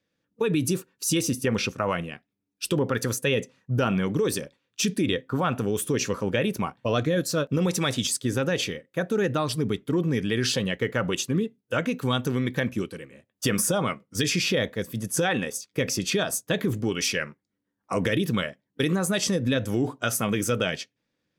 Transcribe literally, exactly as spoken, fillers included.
победив все системы шифрования. Чтобы противостоять данной угрозе, четыре квантово-устойчивых алгоритма полагаются на математические задачи, которые должны быть трудны для решения как обычными, так и квантовыми компьютерами, тем самым защищая конфиденциальность как сейчас, так и в будущем. Алгоритмы предназначены для двух основных задач.